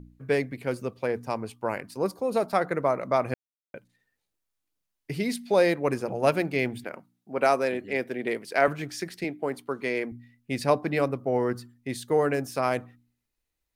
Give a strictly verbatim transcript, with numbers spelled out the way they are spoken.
big because of the play of Thomas Bryant. So let's close out talking about, about him. He's played, what is it, eleven games now without Anthony Davis, averaging sixteen points per game. He's helping you on the boards. He's scoring inside.